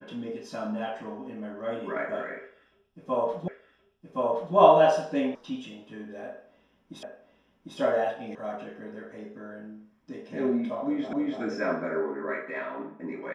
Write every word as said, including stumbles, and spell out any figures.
to make it sound natural in my writing. Right, but right. If I'll, if I'll, well, that's the thing teaching too, that you start, you start asking a project or their paper and they can't yeah, we, talk we, about we usually it. sound better when we write down anyway.